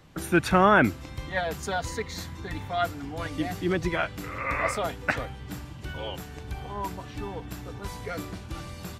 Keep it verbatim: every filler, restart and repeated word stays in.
What's the time? Yeah, it's uh, six thirty-five in the morning. You, you meant to go. Oh, sorry, sorry. Oh. Oh, I'm not sure, but let's go.